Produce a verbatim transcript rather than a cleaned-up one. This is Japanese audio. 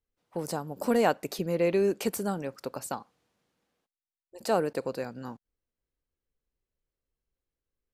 こう、じゃあもうこれやって決めれる決断力とかさ、めっちゃあるってことやんな。